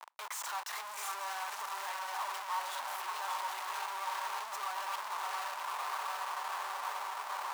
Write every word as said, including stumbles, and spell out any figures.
extra Tricks, eine automatische Fehlerkorrektur und so weiter.